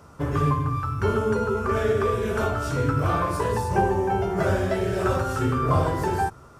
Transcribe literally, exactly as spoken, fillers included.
Hooray, up she rises, hooray, up she rises.